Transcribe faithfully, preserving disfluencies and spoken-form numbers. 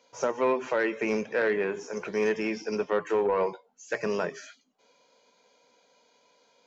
several fairy-themed areas and communities in the virtual world Second Life.